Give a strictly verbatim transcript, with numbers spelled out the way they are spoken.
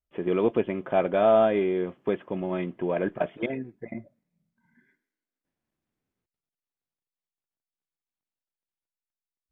El anestesiólogo pues se encarga eh, pues como de intubar al paciente.